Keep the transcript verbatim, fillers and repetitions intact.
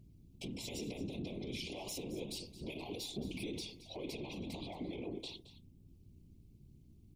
Die Präsidentin der Milchstraße wird, wenn alles gut geht, heute Nachmittag angelobt.